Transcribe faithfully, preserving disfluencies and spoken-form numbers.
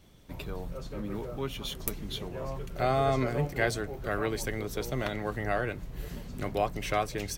Kill. I mean, what's just clicking so well? Um, I think the guys are, are really sticking to the system and working hard, and you know, blocking shots, getting